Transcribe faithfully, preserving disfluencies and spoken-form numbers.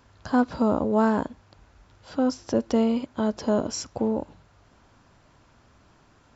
Couple one. First day at school.